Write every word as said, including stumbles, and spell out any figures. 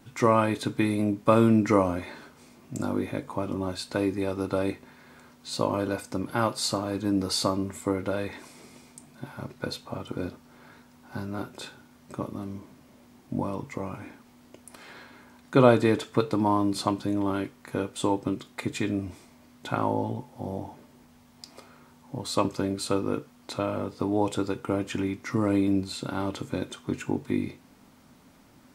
dry to being bone dry. Now, we had quite a nice day the other day, so I left them outside in the sun for a day, uh, best part of it, and that got them well dry. Good idea to put them on something like absorbent kitchen towel or or something, so that uh, the water that gradually drains out of it, which will be